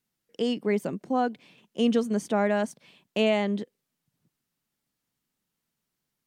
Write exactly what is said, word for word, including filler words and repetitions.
eight, Greatest Unplugged, Angels in the Stardust, and